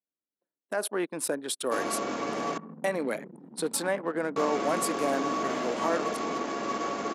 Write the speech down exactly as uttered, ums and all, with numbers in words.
That's where you can send your stories. Anyway, so tonight we're going to go, once again, we're going to go hard with